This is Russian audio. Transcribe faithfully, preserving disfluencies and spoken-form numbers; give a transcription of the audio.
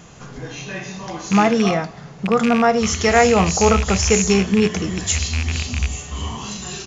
мария горно-марийский район коротков сергей дмитриевич